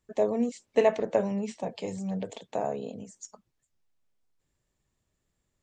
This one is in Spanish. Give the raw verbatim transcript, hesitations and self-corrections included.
protagonista, de la protagonista, que a veces no lo trataba bien y esas cosas.